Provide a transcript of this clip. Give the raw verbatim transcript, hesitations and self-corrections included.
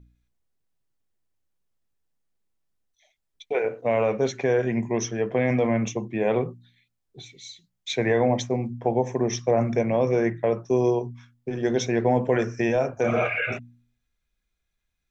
Sí, la verdad es que incluso yo poniéndome en su piel, es- es- sería como hasta un poco frustrante, ¿no? Dedicar tu, yo qué sé, yo como policía, tener